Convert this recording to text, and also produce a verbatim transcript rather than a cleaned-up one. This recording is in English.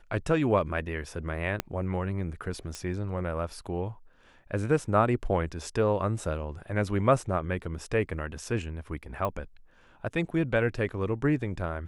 "I tell you what, my dear," said my aunt one morning in the Christmas season when I left school, "as this knotty point is still unsettled, and as we must not make a mistake in our decision if we can help it, I think we had better take a little breathing time.